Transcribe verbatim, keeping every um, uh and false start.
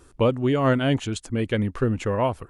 but we aren't anxious to make any premature offer.